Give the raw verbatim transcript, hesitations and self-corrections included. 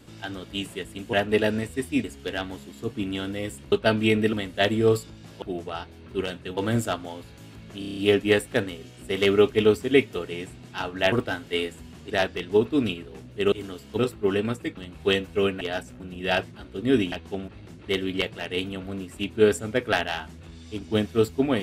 a noticias importantes de la necesidad. Esperamos sus opiniones o también de los comentarios con Cuba. Durante comenzamos. Miguel Díaz-Canel celebró que los electores hablan importantes del voto unido, pero en los, los problemas de encuentro en la comunidad Antonio Díaz como del Villaclareño, municipio de Santa Clara. Encuentros como